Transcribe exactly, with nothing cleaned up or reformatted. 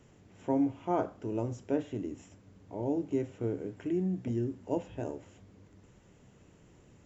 from heart to lung specialists all gave her a clean bill of health